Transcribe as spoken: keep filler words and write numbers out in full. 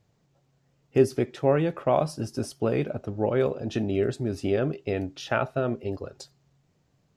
His Victoria Cross is displayed at the Royal Engineers Museum in Chatham, England.